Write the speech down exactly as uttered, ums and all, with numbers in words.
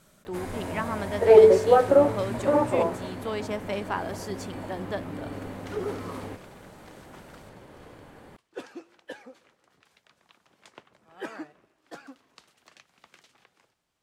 毒品，让他们在这边吸毒、喝酒、聚集，做一些非法的事情等等的。